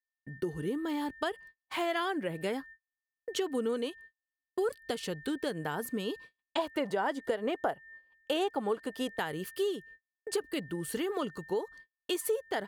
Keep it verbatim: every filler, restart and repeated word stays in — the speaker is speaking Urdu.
دوہرے معیار پر حیران رہ گیا جب انہوں نے پرتشدد انداز میں احتجاج کرنے پر ایک ملک کی تعریف کی جبکہ دوسرے ملک کو اسی طرح